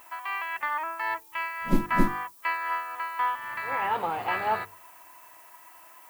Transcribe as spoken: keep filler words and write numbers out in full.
Where am I? I'm out.